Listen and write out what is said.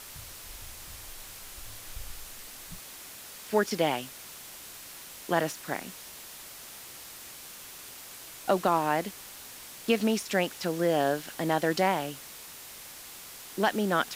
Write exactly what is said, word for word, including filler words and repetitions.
For today, let us pray. O God, give me strength to live another day. Let me not